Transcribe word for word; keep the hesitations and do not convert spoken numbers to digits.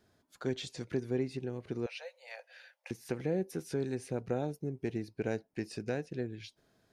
В качестве предварительного предложения представляется целесообразным переизбирать Председателя лишь